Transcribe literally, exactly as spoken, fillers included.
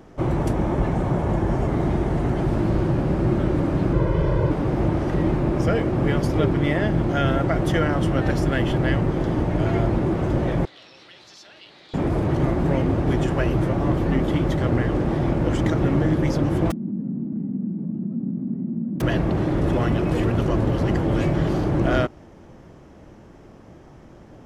So we are still up in the air, uh, about two hours from our destination now. Um, apart from we're just waiting for afternoon tea to come round. Watched a couple of movies on the flight. Men flying up here in the bubble, as they call it. Uh,